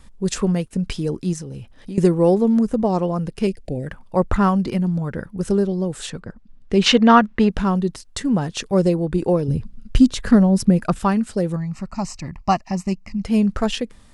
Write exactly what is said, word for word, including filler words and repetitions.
which will make them peel easily. Either roll them with a bottle on the cake board or pound in a mortar with a little loaf sugar. They should not be pounded too much or they will be oily. Peach kernels make a fine flavoring for custard, but as they contain prussic